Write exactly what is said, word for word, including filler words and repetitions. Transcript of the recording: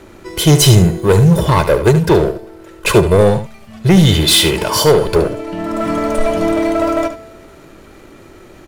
贴近文化的温度，触摸历史的厚度。